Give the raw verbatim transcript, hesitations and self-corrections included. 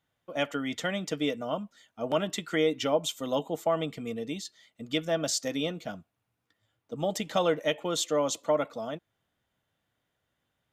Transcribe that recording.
After returning to Vietnam, I wanted to create jobs for local farming communities and give them a steady income. The multicolored EquiStraws product line